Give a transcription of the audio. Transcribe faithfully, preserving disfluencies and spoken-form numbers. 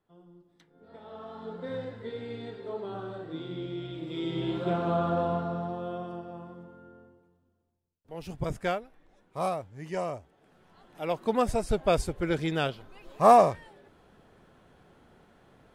Ave Virgo Maria. Bonjour Pascal. Ah, les gars. Alors comment ça se passe ce pèlerinage? Ah